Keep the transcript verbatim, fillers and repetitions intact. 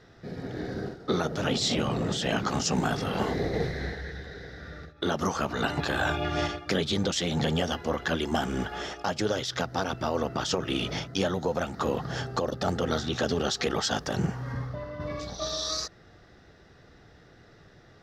La traición se ha consumado. La bruja blanca, creyéndose engañada por Calimán, ayuda a escapar a Paolo Pasolini y a Lugo Branco, cortando las ligaduras que los atan.